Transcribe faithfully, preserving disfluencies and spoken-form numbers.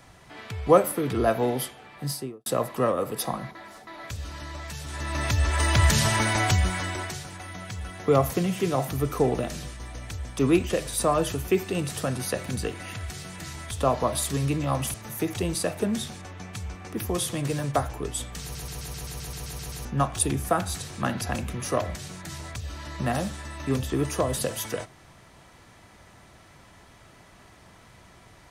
Work through the levels and see yourself grow over time. We are finishing off with a chord end. Do each exercise for fifteen to twenty seconds each. Start by swinging the arms for fifteen seconds before swinging them backwards. Not too fast, maintain control. Now you want to do a tricep stretch.